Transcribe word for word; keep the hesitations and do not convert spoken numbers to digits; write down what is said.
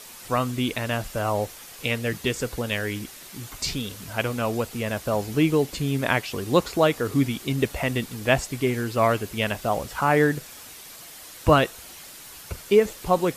from the N F L and their disciplinary team. I don't know what the N F L's legal team actually looks like or who the independent investigators are that the N F L has hired. But if public